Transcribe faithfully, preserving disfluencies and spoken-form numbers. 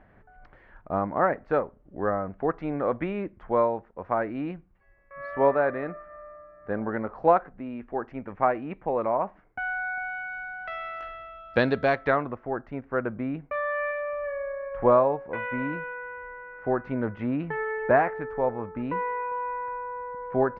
Um, all right, so we're on fourteen of B, twelve of high E. Swell that in. Then we're going to cluck the fourteenth of high E, pull it off. Bend it back down to the fourteenth fret of B. twelve of B, fourteen of G, back to twelve of B, fourteen